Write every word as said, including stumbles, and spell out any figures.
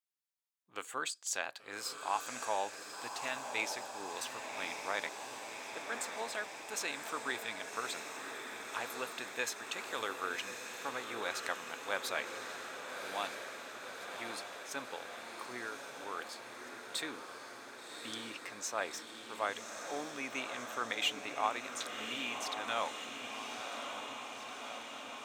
The first set is often called the ten basic rules for plain writing. The principles are the same for briefing in person. I've lifted this particular version from a U S government website. one. Use simple, clear words. two. Be concise. Provide only the information the audience needs to know.